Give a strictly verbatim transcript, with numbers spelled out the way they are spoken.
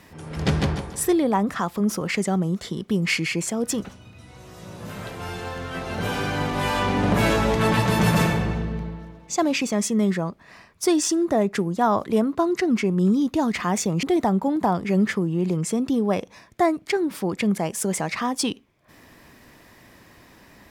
斯里兰卡封锁社交媒体并实施宵禁。下面是详细内容。最新的主要联邦政治民意调查显示，对党工党仍处于领先地位，但政府正在缩小差距。